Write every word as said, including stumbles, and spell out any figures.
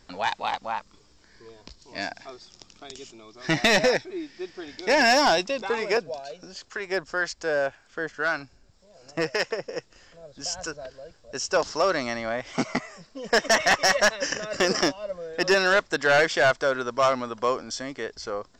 Whap, whap, whap. Yeah. Well, yeah. I was trying to get the nose out. I actually did pretty good. Yeah, yeah, it did pretty good. Wise. This is pretty good first uh, first run. Yeah, not, not as it's, fast as I'd like, but. It's still floating anyway. Yeah, it's not to the bottom of it. It didn't rip the drive shaft out of the bottom of the boat and sink it, so.